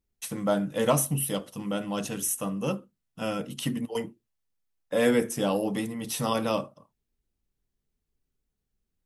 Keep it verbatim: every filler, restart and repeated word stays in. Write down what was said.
Şimdi ben Erasmus yaptım ben Macaristan'da. Ee, iki bin on. Evet ya, o benim için hala